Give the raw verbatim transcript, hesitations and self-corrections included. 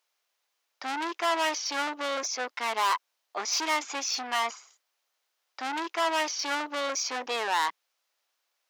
富川消防署からお知らせします。富川消防署では、